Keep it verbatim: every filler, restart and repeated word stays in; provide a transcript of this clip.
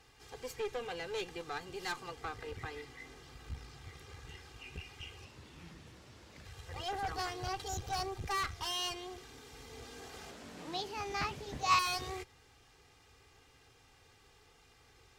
At least dito malamig, di ba? Hindi na ako magpapaypay. May huwag na chicken kain. May sana chicken.